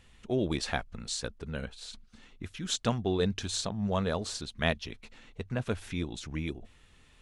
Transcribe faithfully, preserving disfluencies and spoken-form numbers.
"Always happens," said the nurse. "If you stumble into someone else's magic, it never feels real."